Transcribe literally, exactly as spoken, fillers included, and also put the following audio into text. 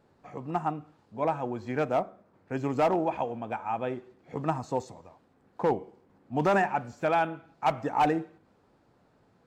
xubnahan golaha wasiirada ra'iisul wasaaruhu waxa uu magacaabay xubnaha soo socda kow mudane Cabdisalaan Cabdi Cali